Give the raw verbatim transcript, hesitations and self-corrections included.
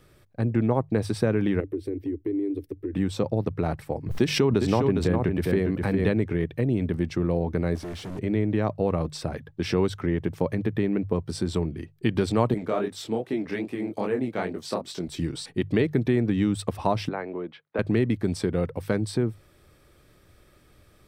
and do not necessarily represent the opinions of the producer or the platform. This show does, this not, show does not intend to defame and denigrate any individual or organization in India or outside. The show is created for entertainment purposes only. It does not encourage smoking, drinking, or any kind of substance use. It may contain the use of harsh language that may be considered offensive,